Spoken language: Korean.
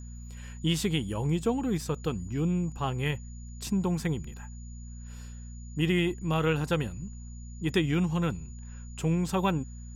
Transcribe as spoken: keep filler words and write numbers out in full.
이식이 영의정으로 있었던 윤방의 친동생입니다. 미리 말을 하자면 이때 윤헌은 종사관